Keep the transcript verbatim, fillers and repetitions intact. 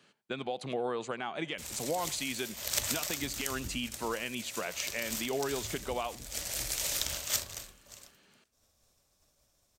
than the Baltimore Orioles right now. And again, it's a long season. Nothing is guaranteed for any stretch, and the Orioles could go out